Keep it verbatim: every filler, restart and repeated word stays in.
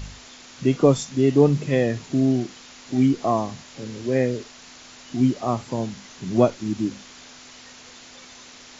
because they don't care who we are and where we are from and what we did.